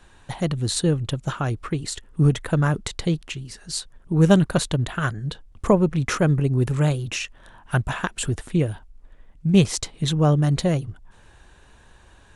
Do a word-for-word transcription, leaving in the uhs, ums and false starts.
the head of a servant of the high priest who had come out to take Jesus, with unaccustomed hand, probably trembling with rage and perhaps with fear, missed his well-meant aim.